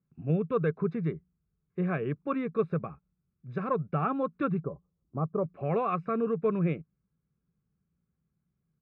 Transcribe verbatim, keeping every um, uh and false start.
ମୁଁ ତ ଦେଖୁଛି ଯେ ଏହା ଏପରି ଏକ ସେବା ଯାହାର ଦାମ ଅତ୍ୟଧିକ, ମାତ୍ର ଫଳ ଆଶାନୁରୂପ ନୁହେଁ।